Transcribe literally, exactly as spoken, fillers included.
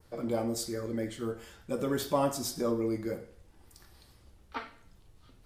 up and down the scale to make sure that the response is still really good.